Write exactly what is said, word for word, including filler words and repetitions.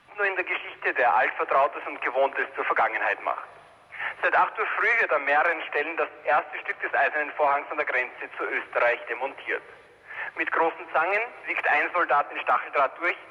nur in der Geschichte, der Altvertrautes und Gewohntes zur Vergangenheit macht. Seit acht Uhr früh wird an mehreren Stellen das erste Stück des Eisernen Vorhangs an der Grenze zu Österreich demontiert. Mit großen Zangen wiegt ein Soldat den Stacheldraht durch,